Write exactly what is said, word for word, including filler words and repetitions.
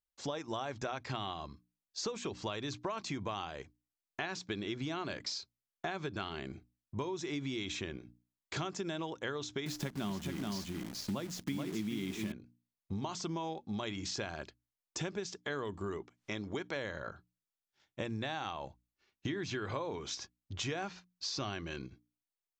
flight live dot com. Social Flight is brought to you by Aspen Avionics, Avidyne, Bose Aviation, Continental Aerospace Technologies, Technologies Lightspeed, Lightspeed Aviation, Massimo Mighty Sat, Tempest Aero Group, and Whip Air. And now, here's your host, Jeff Simon.